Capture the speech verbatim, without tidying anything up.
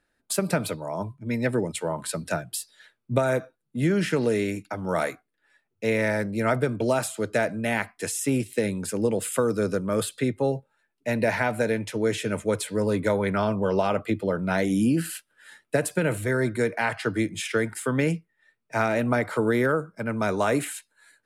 Sometimes I'm wrong. I mean, everyone's wrong sometimes, but usually I'm right. And, you know, I've been blessed with that knack to see things a little further than most people and to have that intuition of what's really going on where a lot of people are naive. That's been a very good attribute and strength for me uh, in my career and in my life.